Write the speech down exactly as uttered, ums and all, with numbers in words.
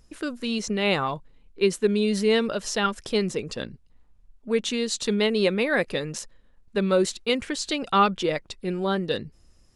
Chief of these now is the Museum of South Kensington, which is to many Americans the most interesting object in London.